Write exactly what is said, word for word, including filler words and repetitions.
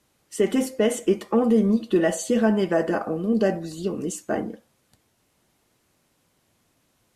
Cette espèce est endémique de la Sierra Nevada en Andalousie en Espagne.